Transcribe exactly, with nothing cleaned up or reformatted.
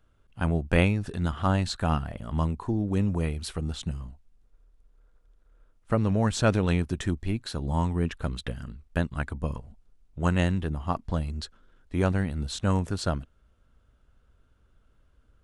I will bathe in the high sky among cool wind waves from the snow. From the more southerly of the two peaks, a long ridge comes down, bent like a bow, one end in the hot plains, the other in the snow of the summit.